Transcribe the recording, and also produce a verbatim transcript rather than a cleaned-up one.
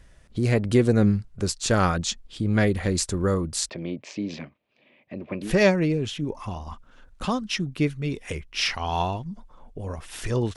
He had given them this charge. He made haste to Rhodes to meet Caesar. And when he... Fairy as you are, can't you give me a charm or a philtre